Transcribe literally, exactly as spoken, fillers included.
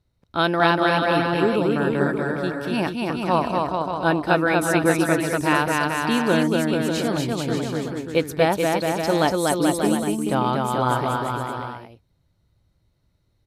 Unraveling a brutal murder he can't recall. Uncovering secrets from his past, he learns his chilling. It's best to let sleeping dogs lie.